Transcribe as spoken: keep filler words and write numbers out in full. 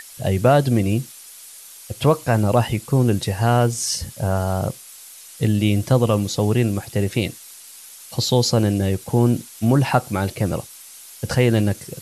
ايباد ميني اتوقع انه راح يكون الجهاز آه اللي ينتظر المصورين المحترفين، خصوصا انه يكون ملحق مع الكاميرا. تخيل انك